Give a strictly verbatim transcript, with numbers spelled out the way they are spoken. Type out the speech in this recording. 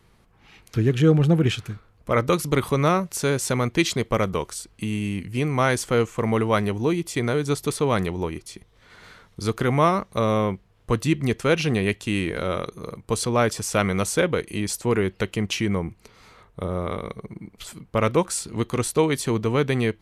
То як же його можна вирішити? Парадокс брехуна – це семантичний парадокс, і він має своє формулювання в логіці і навіть застосування в логіці. Зокрема, подібні твердження, які посилаються самі на себе і створюють таким чином парадокс, використовуються у доведенні